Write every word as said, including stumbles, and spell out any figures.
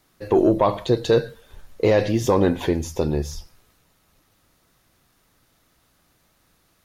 beobachtete er die Sonnenfinsternis.